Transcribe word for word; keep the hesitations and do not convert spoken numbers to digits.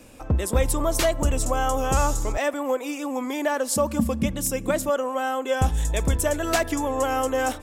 There's way too much steak with us round here. From everyone eating with me, now the soaking. Forget to say grace for the round, yeah. They pretending like you around there.